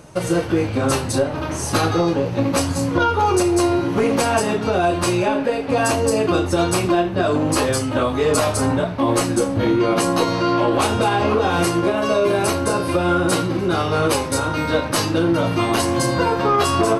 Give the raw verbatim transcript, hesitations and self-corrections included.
We not it, but me, I think I live, but tell me I know them. Don't give up on the on the video. Oh, one by one, gonna have the fun. All of the guns up in the road.